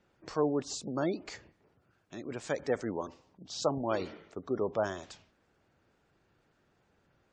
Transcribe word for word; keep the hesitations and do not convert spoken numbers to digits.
emperor would make, and it would affect everyone in some way, for good or bad.